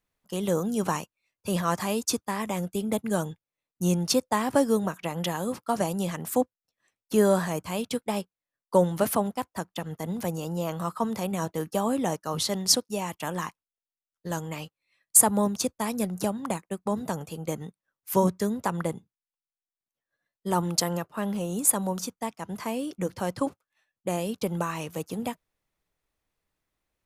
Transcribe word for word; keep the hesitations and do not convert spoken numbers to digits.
kỹ lưỡng như vậy, thì họ thấy Chitta đang tiến đến gần. Nhìn Chitta với gương mặt rạng rỡ có vẻ như hạnh phúc. Chưa hề thấy trước đây. Cùng với phong cách thật trầm tĩnh và nhẹ nhàng, họ không thể nào từ chối lời cầu xin xuất gia trở lại. Lần này, sa môn Chitta nhanh chóng đạt được bốn tầng thiền định, vô tướng tâm định. Lòng tràn ngập hoan hỷ, sa môn Chitta cảm thấy được thôi thúc để trình bày về chứng đắc